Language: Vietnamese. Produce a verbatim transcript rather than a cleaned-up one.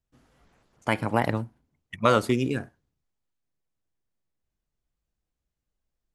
Tạch học lẹ thôi. Chẳng bao giờ suy nghĩ cả.